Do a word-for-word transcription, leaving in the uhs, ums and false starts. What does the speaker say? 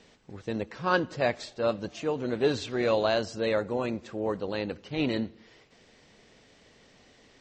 within the context of the children of Israel as they are going toward the land of Canaan.